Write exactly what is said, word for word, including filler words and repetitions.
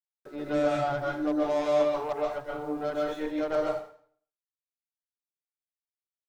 إله إلا الله وحده لا شريك له